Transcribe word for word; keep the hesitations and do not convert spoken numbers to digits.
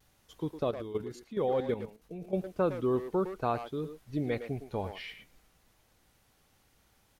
Escutadores que olham um computador portátil de Macintosh.